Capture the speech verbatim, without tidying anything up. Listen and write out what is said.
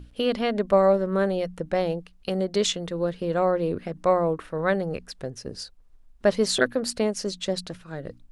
He had had to borrow the money at the bank in addition to what he had already had borrowed for running expenses. But his circumstances justified it.